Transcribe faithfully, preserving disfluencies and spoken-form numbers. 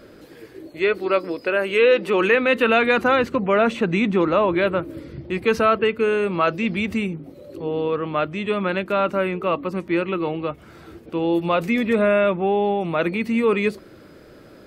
ये पूरा कबूतर है, ये झोले में चला गया था, इसको बड़ा शदीद झोला हो गया था। इसके साथ एक मादी भी थी और मादी जो है मैंने कहा था इनका आपस में पेयर लगाऊंगा, तो मादी जो है वो मर गई थी और ये